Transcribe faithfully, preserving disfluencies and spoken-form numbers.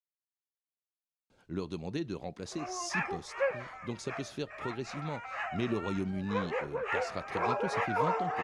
leur demander de remplacer six postes. Donc ça peut se faire progressivement. Mais le Royaume-Uni euh, passera très bientôt, ça fait vingt ans que